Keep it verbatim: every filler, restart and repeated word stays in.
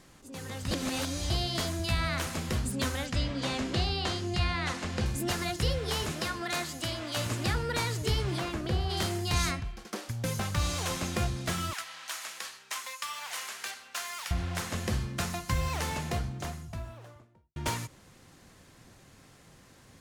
С днем рождения меня, с днем рождения меня, с днем рождения, с днем рождения, с днем рождения меня.